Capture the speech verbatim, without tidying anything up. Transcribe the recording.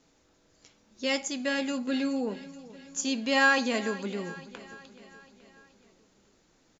Я тебя люблю, тебя я люблю.